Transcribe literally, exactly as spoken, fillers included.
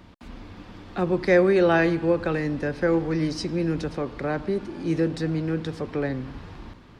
Aboqueu-hi l'aigua calenta, feu-ho bullir cinc minuts a foc ràpid i dotze minuts a foc lent.